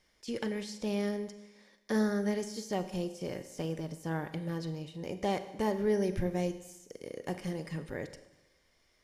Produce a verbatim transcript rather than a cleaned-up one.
Do you understand uh, that it's just okay to say that it's our imagination? That that really provides a kind of comfort.